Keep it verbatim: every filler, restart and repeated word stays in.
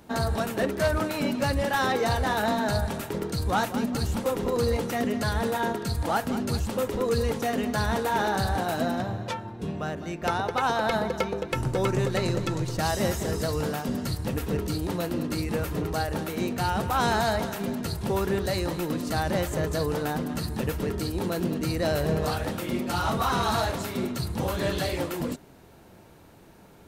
वंदन करुणी गणरायाला, वाती पुष्प फूल चरणाला, वाती पुष्प फूल चरणाला। उंबारली गावाची पोर लय हुशार सजवला, गणपती मंदिर उंबारली गावाची पोर लय हुशार सजवला, गणपती मंदिर उंबारली गावाची पोर लय हुशार।